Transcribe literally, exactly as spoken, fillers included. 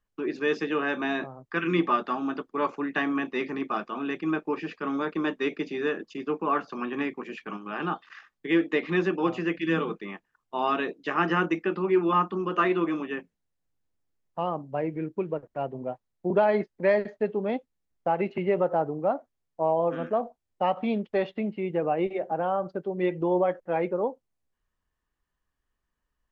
तो इस वजह से जो है मैं हाँ कर नहीं पाता हूँ, मतलब पूरा फुल टाइम मैं देख नहीं पाता हूँ, लेकिन मैं कोशिश करूंगा कि मैं देख के चीजें चीजों को और समझने की कोशिश करूंगा, है ना, क्योंकि देखने से बहुत हाँ चीजें क्लियर होती हैं। और जहां जहां दिक्कत होगी वहां तुम बता ही दोगे मुझे। हाँ भाई बिल्कुल बता दूंगा। पूरा स्क्रैच से तुम्हें सारी चीजें बता दूंगा। और हम्म। मतलब काफी इंटरेस्टिंग चीज है भाई, आराम से तुम एक दो बार ट्राई करो।